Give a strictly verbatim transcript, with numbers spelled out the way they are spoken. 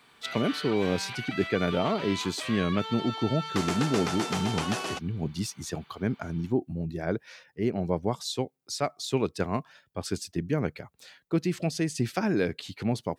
quand même sur euh, cette équipe de Canada et je suis euh, maintenant au courant que le numéro deux, le numéro huit et le numéro dix, ils sont quand même à un niveau mondial et on va voir sur, ça sur le terrain parce que c'était bien le cas. Côté français, c'est Fall qui commence par